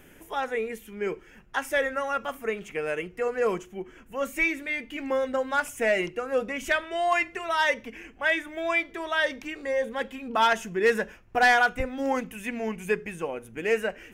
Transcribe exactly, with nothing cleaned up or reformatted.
Fazem isso, meu. A série não vai pra frente, galera. Então, meu, tipo, vocês meio que mandam na série. Então, meu, deixa muito like, mas muito like mesmo aqui embaixo, beleza? Pra ela ter muitos e muitos episódios, beleza?